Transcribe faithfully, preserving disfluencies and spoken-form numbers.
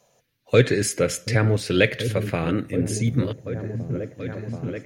Heute ist das Thermoselect-Verfahren in sieben